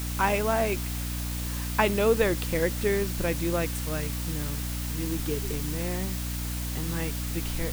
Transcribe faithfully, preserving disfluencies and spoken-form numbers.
I like, I know they're characters, but I do like to like, you know, really get in there. And like the char-